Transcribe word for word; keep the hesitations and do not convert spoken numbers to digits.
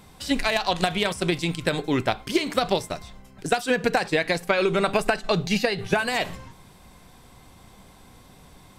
a ja odnabijam sobie dzięki temu ulta. Piękna postać. Zawsze mnie pytacie, jaka jest twoja ulubiona postać? Od dzisiaj Janet.